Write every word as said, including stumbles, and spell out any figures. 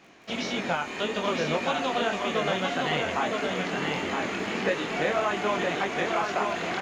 厳しいかというところで残りのスピードになりましたね。はい、すでに平和な移動に入ってきました。